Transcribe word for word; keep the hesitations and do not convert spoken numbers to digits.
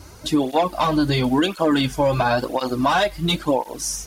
to work under the wrinkly format was Mike Nichols.